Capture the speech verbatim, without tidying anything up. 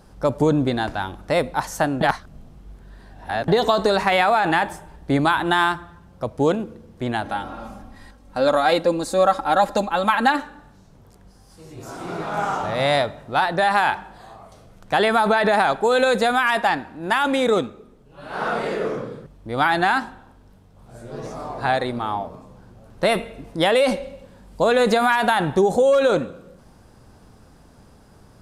kebun binatang. Taib, ahsan dah. Hadiqatul hayawanat bimakna kebun binatang. Hal ra'aitum surah araftum al-makna? Taib, ba'daha. Kalimat ba'daha, qulu jama'atan namirun. Namirun. Bimakna harimau. Taib, yalih qulu jama'atan dukhulun.